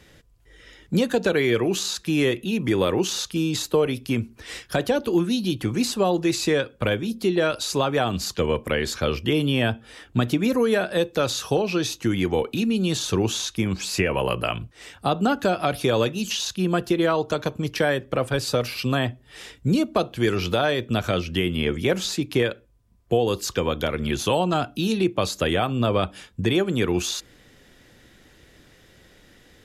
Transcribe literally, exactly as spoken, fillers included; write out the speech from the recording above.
Некоторые русские и белорусские историки хотят увидеть в Висвалдисе правителя славянского происхождения, мотивируя это схожестью его имени с русским Всеволодом. Однако археологический материал, как отмечает профессор Шне, не подтверждает нахождение в Ерсике полоцкого гарнизона или постоянного древнерусского